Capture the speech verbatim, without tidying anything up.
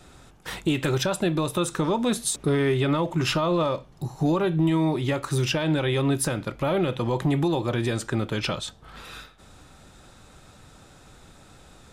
І тагачасная Беластоцкая вобласць, яна ўключала горадню як звычайны раённы цэнтр, правільна? То бок не было гарадзенскай на той час.